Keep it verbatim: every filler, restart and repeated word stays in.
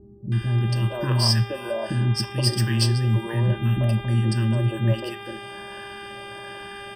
We talk about similar, some of these situations that you're in, um, can be in terms of, you know, making